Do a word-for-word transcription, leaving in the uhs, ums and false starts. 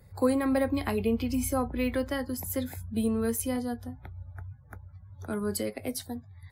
कोई नंबर अपनी आइडेंटिटी से ऑपरेट होता है तो सिर्फ बी इनवर्स ही आ जाता है और वो जाएगा एच वन।